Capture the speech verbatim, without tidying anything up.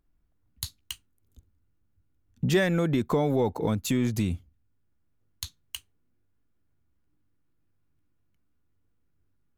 Jen no dey come work on Tuesday.